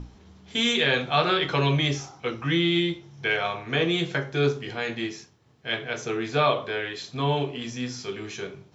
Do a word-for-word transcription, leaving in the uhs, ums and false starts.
He and other economists agree there are many factors behind this, and as a result, there is no easy solution.